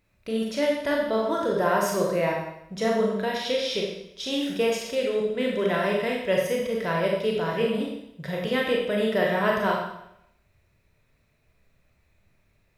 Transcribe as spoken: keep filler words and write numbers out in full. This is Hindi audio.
टीचर तब बहुत उदास हो गया जब उनका शिष्य चीफ़ गेस्ट के रूप में बुलाए गए प्रसिद्ध गायक के बारे में घटिया टिप्पणी कर रहा था।